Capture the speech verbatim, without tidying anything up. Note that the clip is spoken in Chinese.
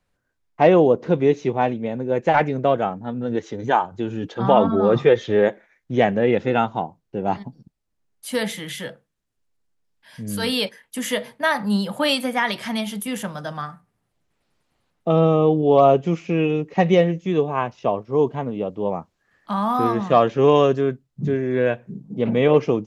还有我特别喜欢里面那个嘉靖道长他们那个形象，就是陈宝国哦，确实演的也非常好，对吧？嗯，确实是。所嗯。以就是，那你会在家里看电视剧什么的吗？呃，我就是看电视剧的话，小时候看的比较多嘛，就是哦，小时候就就是也没有手